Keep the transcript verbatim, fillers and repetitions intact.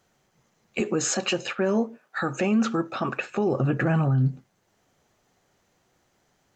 It was such a thrill, her veins were pumped full of adrenaline.